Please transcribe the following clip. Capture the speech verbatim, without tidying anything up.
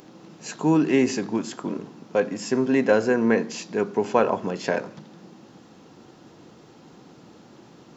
school A is A good school but it simply doesn't match the profile of my child